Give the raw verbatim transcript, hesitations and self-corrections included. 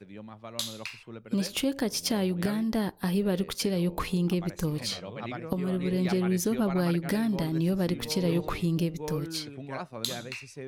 N'ekicweka kya Uganda ahi bari kukirayo kuhinga ebitoki. Omuri burengerero bwa Uganda niyo bari kukirayo kuhinga ebitoki.